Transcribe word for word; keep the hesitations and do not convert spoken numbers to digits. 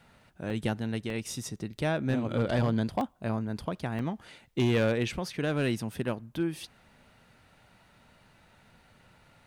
Euh, les Gardiens de la Galaxie, c'était le cas, même Iron, euh, Iron Man trois, Iron Man trois carrément. Et, euh, et je pense que là, voilà, ils ont fait leurs deux films.